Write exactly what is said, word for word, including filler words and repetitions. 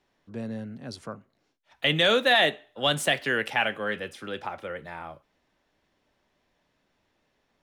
been in as a firm. I know that one sector or category that's really popular right now